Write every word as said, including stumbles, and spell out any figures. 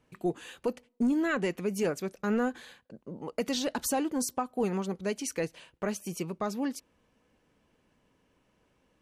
Вот не надо этого делать. Вот она... Это же абсолютно спокойно. Можно подойти и сказать: простите, вы позволите...